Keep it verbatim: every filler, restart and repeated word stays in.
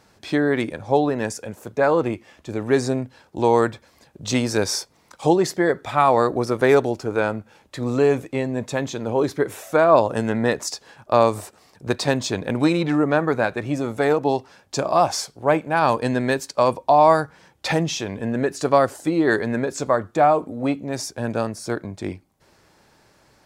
purity and holiness and fidelity to the risen Lord Jesus. Holy Spirit power was available to them to live in the tension. The Holy Spirit fell in the midst of the tension. And we need to remember that, that He's available to us right now in the midst of our tension, in the midst of our fear, in the midst of our doubt, weakness, and uncertainty.